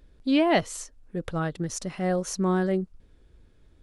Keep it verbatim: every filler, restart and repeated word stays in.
"Yes," replied Mister Hale, smiling.